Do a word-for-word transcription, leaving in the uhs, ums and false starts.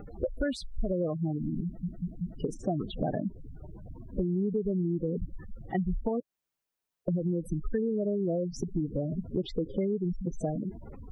But first, put a little honey in it, which is so much better. They kneaded and kneaded, and before they had made some pretty little loaves of wheat bread, which they carried into the cellar.